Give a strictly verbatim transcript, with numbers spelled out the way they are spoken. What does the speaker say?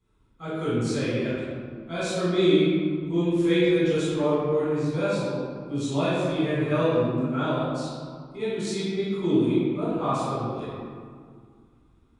I couldn't say yet. As for me, whom fate had just brought aboard his vessel, whose life he had held in the balance, he had received me coolly but hospitably.